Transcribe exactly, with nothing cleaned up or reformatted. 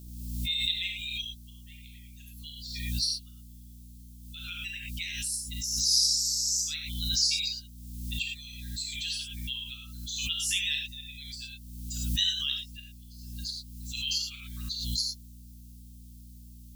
it may be overwhelming, it may be difficult to discern, but I'm going to guess it's a cycle in a season that you're going through too, just like we've all gone through. So I'm not saying that in any way to, to minimize the difficulties in this, because I'm also talking principles.